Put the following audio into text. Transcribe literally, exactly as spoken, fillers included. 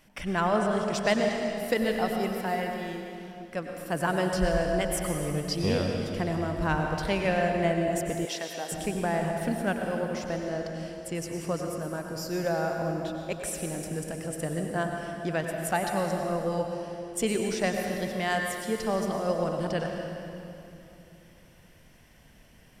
Knauserig gespendet findet auf jeden Fall die versammelte Netz-Community. Ja. Ich kann ja auch mal ein paar Beträge nennen. S P D-Chef Lars Klingbeil hat fünfhundert Euro gespendet, C S U-Vorsitzender Markus Söder und Ex-Finanzminister Christian Lindner jeweils zweitausend Euro, C D U-Chef Friedrich Merz viertausend Euro und dann hat er